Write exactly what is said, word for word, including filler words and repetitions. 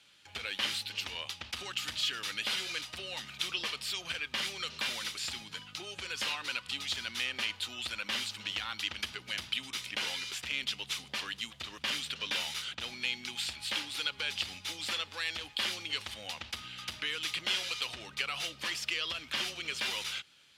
that I used to draw. Portraiture in a human form. Doodle of a two-headed unicorn. It was soothing. Moving his arm in a fusion of man-made tools and a muse from beyond. Even if it went beautifully wrong, it was tangible truth for a youth to refuse to belong. No-name nuisance. Stools in a bedroom. Booze in a brand new cuneiform. Barely commune with the horde. Got a whole grayscale ungluing his world.